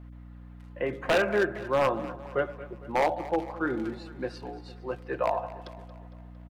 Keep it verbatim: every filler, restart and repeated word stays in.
A Predator drone equipped with multiple cruise missiles lifted off.